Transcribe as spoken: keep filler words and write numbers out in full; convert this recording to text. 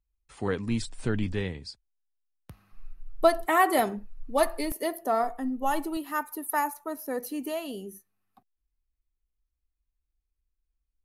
for at least thirty days. But Adam, what is iftar and why do we have to fast for thirty days?